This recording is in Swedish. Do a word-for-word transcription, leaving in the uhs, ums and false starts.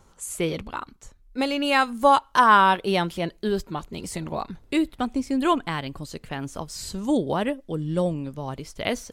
säger Brandt. Men Linnea, vad är egentligen utmattningssyndrom? Utmattningssyndrom är en konsekvens av svår och långvarig stress